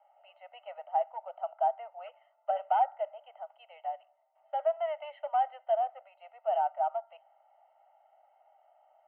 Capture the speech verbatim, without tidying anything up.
BJP के विधायकों को धमकाते हुए बर्बाद करने की धमकी दे डाली। सदन में नीतीश कुमार जिस तरह से बीजेपी पर आक्रामक थे